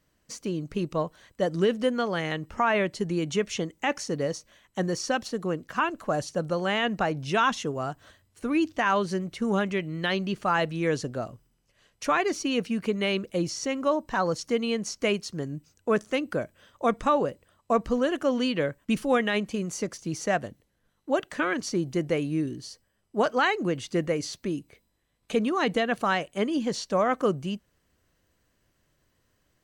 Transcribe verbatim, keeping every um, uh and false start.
people that lived in the land prior to the Egyptian exodus and the subsequent conquest of the land by Joshua three thousand two hundred ninety-five years ago. Try to see if you can name a single Palestinian statesman or thinker or poet or political leader before nineteen sixty-seven. What currency did they use? What language did they speak? Can you identify any historical details?